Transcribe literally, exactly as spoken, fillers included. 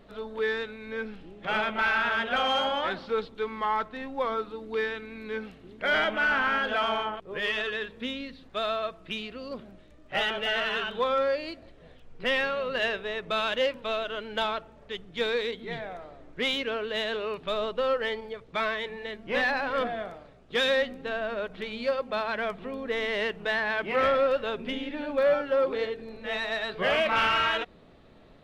The witness, oh my Lord, and Sister Martha was a witness, oh my Lord. Well, it's peace for Peter, and there's word. Tell everybody for the not to judge. Yeah. Read a little further and you find it there. Yeah. Judge the tree about a fruit it bear. Yeah. Brother Peter was a witness.